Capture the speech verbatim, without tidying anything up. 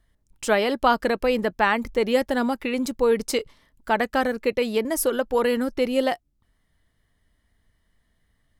Trial பாக்கறப்ப இந்த pant தெரியாத்தனமா கிழிஞ்சு போயிடுச்சு. கடைக்காரர்கிட்ட என்ன சொல்லப் போறேனோ தெரியல.